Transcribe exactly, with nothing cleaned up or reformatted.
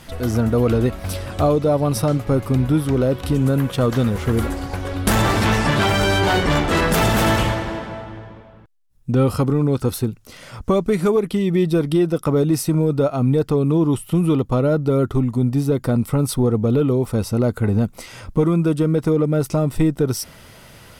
ځنډول دي او د افغانستان په کندوز ولایت کې نن چاودنه شوې ده. د خبرونو تفصیل. په پیښور کې یوې جرګې د قبایلي سیمو د امنیت او نورو ستونزو لپاره د ټولګوندیزه کانفرنس وربللو فیصله کړې ده. پرون د جمعیت علماء اسلام فی تر